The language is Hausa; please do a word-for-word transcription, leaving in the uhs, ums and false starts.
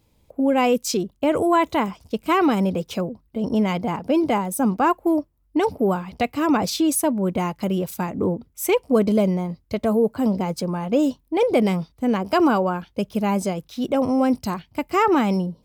Kura ya ce, ‘yar uwata ki kama ni da kyau don ina da abin da zan baku. Nan kuwa ta kama shi saboda kar ya faɗo. Sai kuwa dilan nan ta taho kan gajimare nan da nan tana gamawa ta kira jaki ɗan uwanta ka kama ni.